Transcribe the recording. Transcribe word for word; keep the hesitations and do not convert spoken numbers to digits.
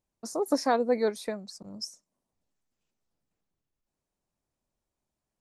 musunuz? Dışarıda da görüşüyor musunuz?